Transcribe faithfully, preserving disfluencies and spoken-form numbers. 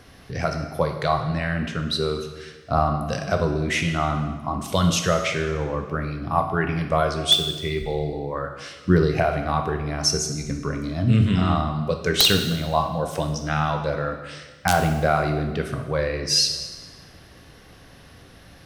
it hasn't quite gotten there in terms of um, the evolution on, on fund structure or bringing operating advisors to the table or really having operating assets that you can bring in. Mm-hmm. Um, but there's certainly a lot more funds now that are adding value in different ways.